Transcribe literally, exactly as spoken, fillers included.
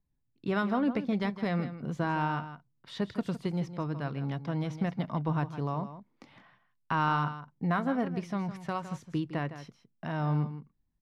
Ja vám veľmi pekne ďakujem za všetko, čo ste dnes povedali. Mňa to nesmierne obohatilo. A na záver by som chcela sa spýtať, um,